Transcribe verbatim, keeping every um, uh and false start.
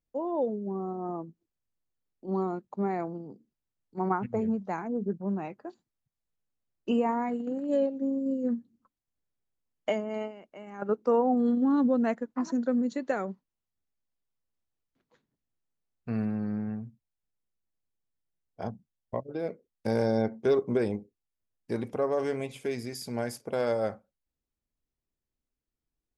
ou uma, uma, como é, um, uma Uhum. maternidade de bonecas. E aí ele é, é, adotou uma boneca com síndrome de Down. Hum, ah, olha, é, pelo, bem, ele provavelmente fez isso mais para